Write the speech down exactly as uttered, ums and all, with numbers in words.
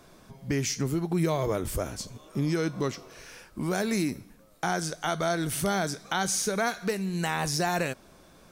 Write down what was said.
بشنوه بگو یا ابوالفضل، این یاد باش. ولی از ابوالفضل اسرع به نظر